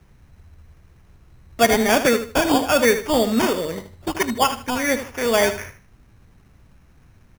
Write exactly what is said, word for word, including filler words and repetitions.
But another, any other full moon, you could walk the earth for like